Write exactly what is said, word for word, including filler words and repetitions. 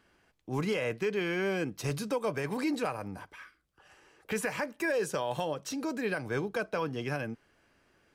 우리 애들은 제주도가 외국인 줄 알았나 봐. 그래서 학교에서 친구들이랑 외국 갔다 온 얘기 하는